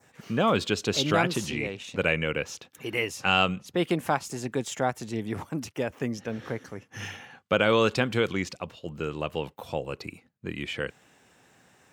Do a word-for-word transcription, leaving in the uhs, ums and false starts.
No, it's just a strategy that I noticed. It is. Um, Speaking fast is a good strategy if you want to get things done quickly. But I will attempt to at least uphold the level of quality that you shared.